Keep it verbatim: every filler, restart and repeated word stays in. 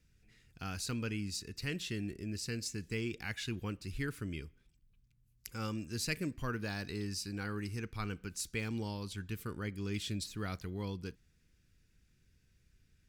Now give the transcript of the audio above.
uh, somebody's attention in the sense that they actually want to hear from you. Um, the second part of that is, and I already hit upon it, but spam laws or different regulations throughout the world that